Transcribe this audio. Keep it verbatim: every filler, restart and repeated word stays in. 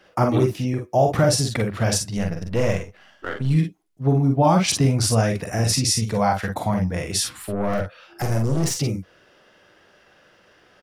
I'm with you. All press is good press at the end of the day. Right. You when we watch things like the S E C go after Coinbase for an enlisting